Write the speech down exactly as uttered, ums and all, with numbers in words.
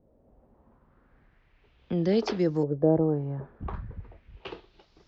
дай тебе бог здоровья